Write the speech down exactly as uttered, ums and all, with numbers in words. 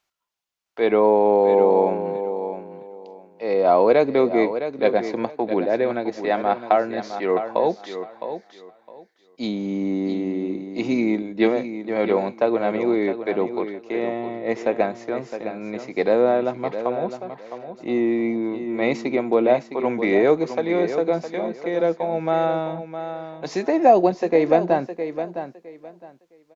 Pero eh, ahora creo que la canción más popular es una que se llama Harness Your Hopes. Y, y yo, me, yo me preguntaba con un amigo, y, pero ¿por qué esa canción si ni siquiera era de las más famosas? Y me dice que en volada es por un video que salió de esa canción que era como más... No sé si te has dado cuenta que hay bandas